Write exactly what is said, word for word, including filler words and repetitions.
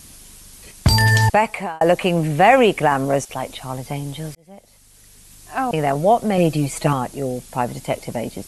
Becca looking very glamorous, like Charlie's Angels, is it? Oh. There, what made you start your private detective agency?